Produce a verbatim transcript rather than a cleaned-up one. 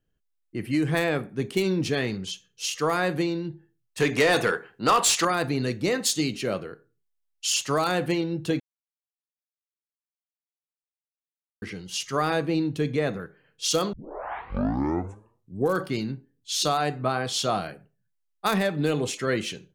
If you have the King James, striving together, not striving against each other, striving together, striving together, some working side by side. I have an illustration.